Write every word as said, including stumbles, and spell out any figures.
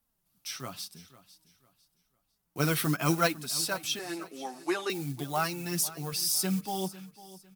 trusted. Whether from outright deception or willing blindness or simple